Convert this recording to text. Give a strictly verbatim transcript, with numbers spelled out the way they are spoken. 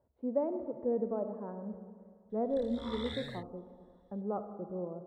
She then took Gerda by the hand, led her into the little cottage, and locked the door.